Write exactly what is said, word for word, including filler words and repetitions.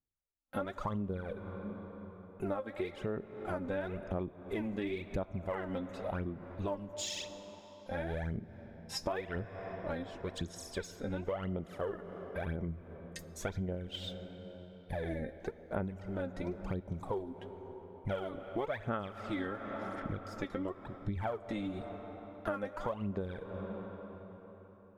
Anaconda Navigator, and then I'll, in the that environment I'll launch um, Spider, right, which is just an environment for um, setting out uh, the, and implementing Python code. Now, what I have here, let's take a look. We have the Anaconda